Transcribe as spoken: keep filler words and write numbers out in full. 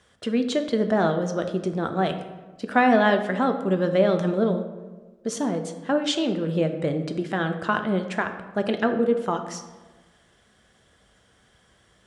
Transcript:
To reach up to the bell was what he did not like. To cry aloud for help would have availed him little. Besides, how ashamed would he have been to be found caught in a trap like an outwitted fox.